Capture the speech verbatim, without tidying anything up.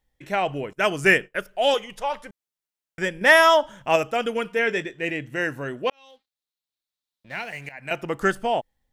Cowboys. That was it. That's all you talked about. And then now, uh, the Thunder went there. They, they did very, very well. Now they ain't got nothing but Chris Paul.